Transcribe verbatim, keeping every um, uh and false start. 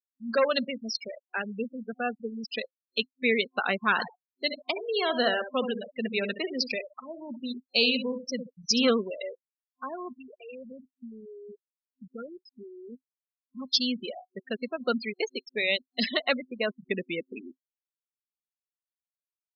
go on a business trip, and this is the first business trip experience that I've had, then any other problem that's going to be on a business trip, I will be able to deal with. I will be able to go through much easier, because if I've gone through this experience, everything else is going to be a breeze.